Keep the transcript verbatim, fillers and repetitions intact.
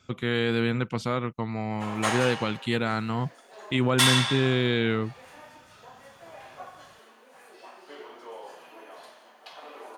lo que deberían de pasar como la vida de cualquiera, ¿no? Igualmente,